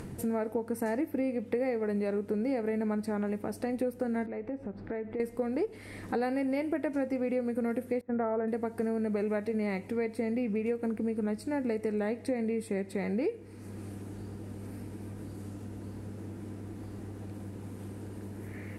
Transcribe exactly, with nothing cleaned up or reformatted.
వారికి ఒకసారి ఫ్రీ గిఫ్ట్గా ఇవ్వడం జరుగుతుంది. ఎవరైనా మన ఛానల్ని ఫస్ట్ టైం చూస్తున్నట్లయితే సబ్స్క్రైబ్ చేసుకోండి. అలానే నేను పెట్టే ప్రతి వీడియో మీకు నోటిఫికేషన్ రావాలంటే పక్కనే ఉన్న బెల్ బటన్ని యాక్టివేట్ చేయండి. ఈ వీడియో కనుక మీకు నచ్చినట్లయితే లైక్ చేయండి, షేర్ చేయండి.